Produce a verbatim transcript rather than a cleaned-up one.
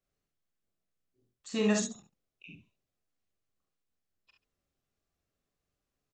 Sí, no sé.